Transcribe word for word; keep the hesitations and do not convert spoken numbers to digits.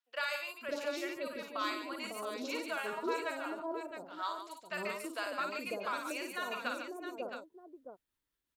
Driving प्रशिक्षण घेवपी बायल मनीस खंयचीच गळमोकार नाका. हांव चुकता तें सुदारपाक लेगीत मागीच ना तिका.